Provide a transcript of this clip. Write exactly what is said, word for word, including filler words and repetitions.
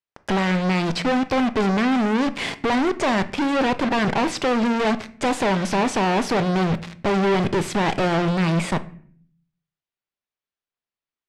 กลางในช่วงต้นปีหน้านี้หลังจากที่รัฐบาลออสเตรเลียจะส่งสสส่วนหนึ่งไปเยือนอิสราเอลในสัป